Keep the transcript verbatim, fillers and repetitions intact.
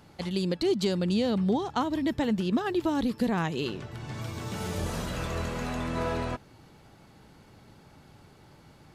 ඇඩලීමට ජර්මනිය මුව ආවරණ පැළඳීම අනිවාර්ය කරයි.